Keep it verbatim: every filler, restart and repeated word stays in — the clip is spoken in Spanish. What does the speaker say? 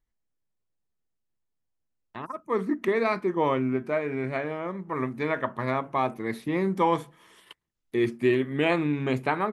Ah, pues sí, quédate con el detalle de Zion, por lo que tiene la capacidad para trescientos. Este, me, han- me están